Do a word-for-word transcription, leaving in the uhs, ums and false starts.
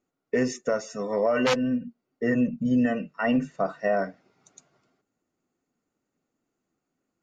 Ist das Rollen in ihnen einfacher?